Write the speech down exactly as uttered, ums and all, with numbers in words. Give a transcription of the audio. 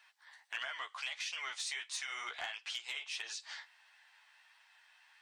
Remember, connection with C O two and pH is